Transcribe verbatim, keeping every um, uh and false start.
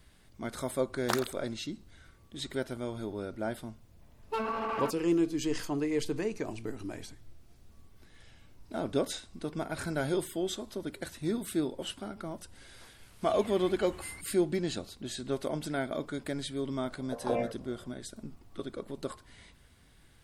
Maar het gaf ook uh, heel veel energie. Dus ik werd er wel heel uh, blij van. Wat herinnert u zich van de eerste weken als burgemeester? Nou, dat. Dat mijn agenda heel vol zat. Dat ik echt heel veel afspraken had. Maar ook wel dat ik ook veel binnen zat. Dus dat de ambtenaren ook uh, kennis wilden maken met, uh, met de burgemeester. En dat ik ook wel dacht...